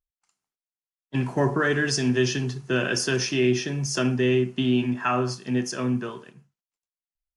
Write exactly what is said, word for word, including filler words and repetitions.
Incorporators envisioned the association someday being housed in its own building.